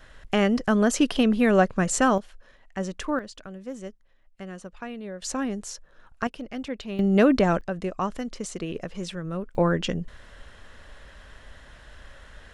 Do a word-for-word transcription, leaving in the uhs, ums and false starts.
And unless he came here like myself, as a tourist on a visit, and as a pioneer of science, I can entertain no doubt of the authenticity of his remote origin.